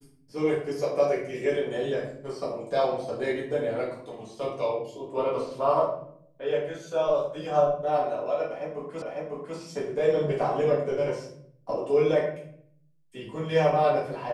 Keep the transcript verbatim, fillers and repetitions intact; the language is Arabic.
زور القصة بتاعتك دي غير إن هي قصة ممتعة ومسلية جدا، يعني أنا كنت مستمتع ومبسوط وأنا بسمعها. هي قصة فيها معنى، وأنا بحب القصة بحب القصص اللي دايما بتعلمك درس أو تقول لك يكون ليها معنى في الحياة.